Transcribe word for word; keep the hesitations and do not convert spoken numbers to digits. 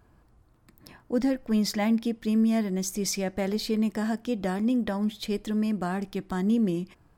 उधर क्वींसलैंड की premiere anaesthesia पेलेशे ने कहा कि डार्लिंग डाउन्स क्षेत्र में बाढ़ के पानी में